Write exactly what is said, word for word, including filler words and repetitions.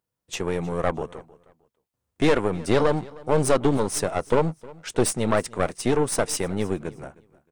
работу. Первым делом он задумался о том, что снимать квартиру совсем невыгодно.